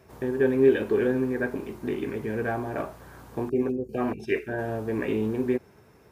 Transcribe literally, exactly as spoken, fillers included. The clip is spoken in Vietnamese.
Nên cho nên người lớn tuổi rồi người ta cũng ít để ý mấy chuyện drama đó. Công ty mình toàn sếp, à, với mấy nhân viên